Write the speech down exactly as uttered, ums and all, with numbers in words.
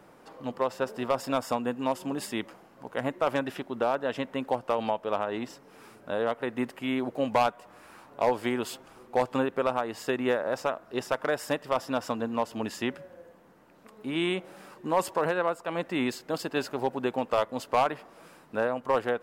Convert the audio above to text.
no processo de vacinação dentro do nosso município, porque a gente está vendo a dificuldade, a gente tem que cortar o mal pela raiz. Eu acredito que o combate ao vírus, cortando ele pela raiz, seria essa, essa crescente vacinação dentro do nosso município. E o nosso projeto é basicamente isso. Tenho certeza que eu vou poder contar com os pares. É um projeto